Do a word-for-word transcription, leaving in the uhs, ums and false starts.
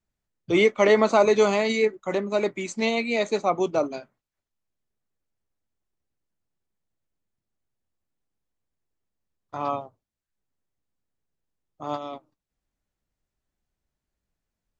तो ये खड़े मसाले जो हैं, ये खड़े मसाले पीसने हैं कि ऐसे साबुत डालना है? हाँ हाँ।